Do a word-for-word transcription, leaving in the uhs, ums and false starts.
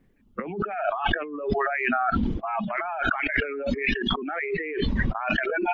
ప్రముఖ రాష్ట్రాల్లో కూడా ఈయన బడా కాంట్రాక్టర్ గా పేరు తెచ్చుకున్నారు. అయితే ఆ తెలంగాణ